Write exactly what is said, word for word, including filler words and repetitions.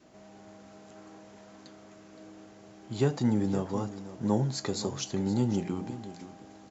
я то не виноват но он сказал что меня не любит